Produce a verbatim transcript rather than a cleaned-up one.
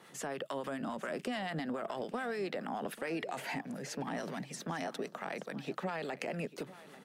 side over and over again, and we're all worried and all afraid of him. We smiled when he smiled, we cried when he cried, like any